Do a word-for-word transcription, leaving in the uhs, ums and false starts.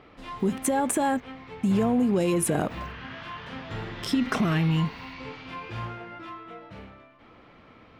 With Delta, the only way is up. Keep climbing.